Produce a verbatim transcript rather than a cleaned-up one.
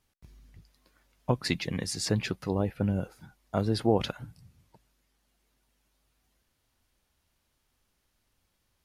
Oxygen is essential to life on Earth, as is water.